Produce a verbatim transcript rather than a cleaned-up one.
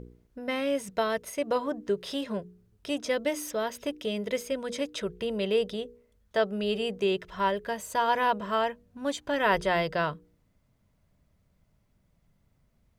मैं इस बात से बहुत दुखी हूँ कि जब इस स्वास्थ्य केंद्र से मुझे छुट्टी मिलेगी तब मेरी देखभाल का सारा भार मुझ पर आ जाएगा।